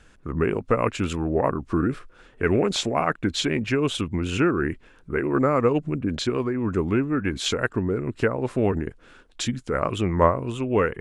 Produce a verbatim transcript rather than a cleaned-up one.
The mail pouches were waterproof, and once locked at Saint Joseph, Missouri, they were not opened until they were delivered in Sacramento, California, two thousand miles away.